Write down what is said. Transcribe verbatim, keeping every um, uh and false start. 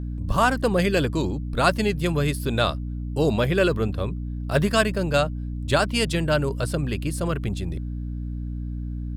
భారత మహిళలకు ప్రాతినిధ్యం వహిస్తున్న ఓ మహిళల బృందం అధికారికంగా జాతీయ జెండాను అసెంబ్లీకి సమర్పించింది.